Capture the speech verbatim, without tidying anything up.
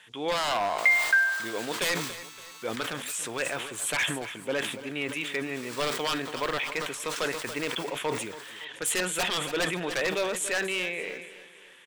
الموضوع بيبقى متعب بيبقى مثلا في السواقه في الزحمه وفي البلد في الدنيا دي، فاهمني؟ ان بره طبعا انت بره حكايه السفر انت الدنيا بتبقى فاضيه، بس هي الزحمه في البلد دي متعبه، بس يعني